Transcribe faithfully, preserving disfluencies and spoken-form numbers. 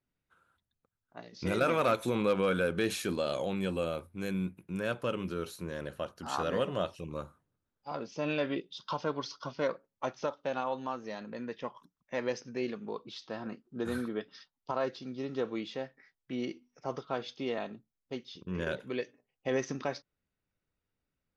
Hani şey Neler var mi? aklında böyle beş yıla, on yıla ne ne yaparım diyorsun yani farklı bir şeyler var Abi mı aklında? abi seninle bir kafe bursu kafe açsak fena olmaz yani. Ben de çok hevesli değilim bu işte. Hani dediğim gibi para için girince bu işe bir tadı kaçtı yani. Pek Ya, e, böyle hevesim kaçtı.